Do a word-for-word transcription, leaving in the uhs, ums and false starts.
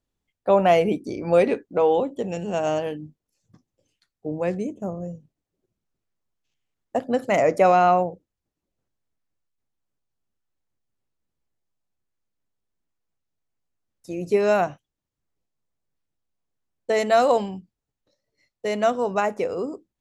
Câu này thì chị mới được đố cho nên là cũng mới biết thôi. Đất nước này ở châu Âu. Chịu chưa? Tên nó gồm tên nó gồm ba chữ.